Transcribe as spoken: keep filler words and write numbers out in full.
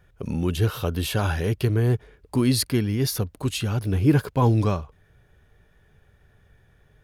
مجھے خدشہ ہے کہ میں کوئز کے لیے سب کچھ یاد نہیں رکھ پاؤں گا۔